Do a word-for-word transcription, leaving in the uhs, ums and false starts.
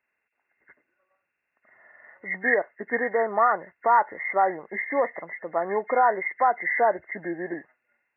Сбер, и передай маме, папе своим и сестрам, чтобы они украли спать и шарик тебе вели.